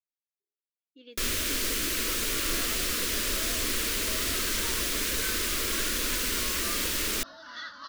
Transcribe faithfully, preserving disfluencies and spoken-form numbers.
Il est